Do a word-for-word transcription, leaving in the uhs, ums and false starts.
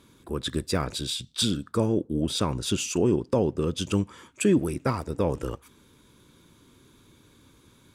不过这个价值是至高无上的，是所有道德之中最伟大的道德。